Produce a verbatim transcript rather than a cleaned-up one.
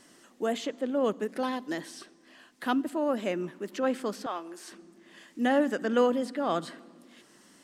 Worship the Lord with gladness. Come before him with joyful songs. Know that the Lord is God.